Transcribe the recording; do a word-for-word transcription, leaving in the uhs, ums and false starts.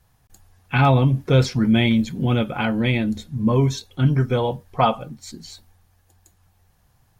Ilam thus remains one of Iran's most undeveloped provinces.